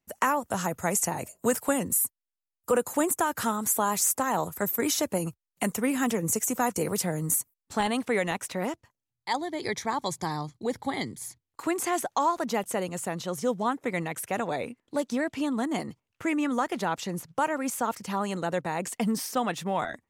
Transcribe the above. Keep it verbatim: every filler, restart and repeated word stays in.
without the high price tag with Quince. Go to quince.com slash style for free shipping and three sixty-five day returns. Planning for your next trip? Elevate your travel style with Quince. Quince has all the jet-setting essentials you'll want for your next getaway, like European linen, premium luggage options, buttery soft Italian leather bags, and so much more.